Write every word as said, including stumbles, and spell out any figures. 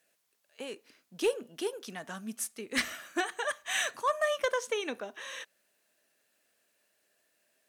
え、元、元気な断蜜っていうこんな言い方していいのか。